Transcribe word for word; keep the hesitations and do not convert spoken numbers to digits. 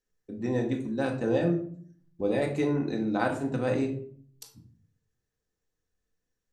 الدنيا دي كلها تمام، ولكن اللي عارف انت بقى ايه،